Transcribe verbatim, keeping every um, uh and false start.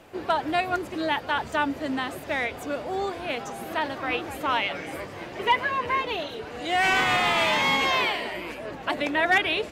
But no one's going to let that dampen their spirits. We're all here to celebrate science. Is everyone ready? Yay! I think they're ready.